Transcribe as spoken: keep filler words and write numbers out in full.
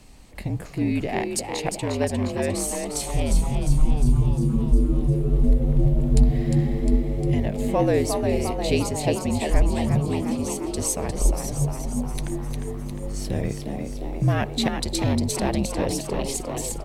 conclude at chapter eleven, verse ten. And it follows where Jesus has been travelling with his disciples. So, Mark chapter ten, starting at verse forty-six.